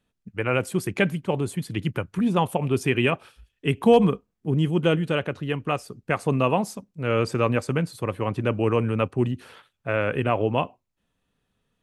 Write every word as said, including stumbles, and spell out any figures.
Ben, la Lazio, c'est quatre victoires de suite. C'est l'équipe la plus en forme de Serie A. Et comme au niveau de la lutte à la quatrième place, personne n'avance euh, ces dernières semaines, ce sont la Fiorentina, Bologne, le Napoli euh, et la Roma.